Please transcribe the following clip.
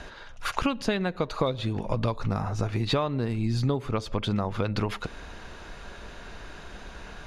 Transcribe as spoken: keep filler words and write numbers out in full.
Wkrótce jednak odchodził od okna zawiedziony i znów rozpoczynał wędrówkę.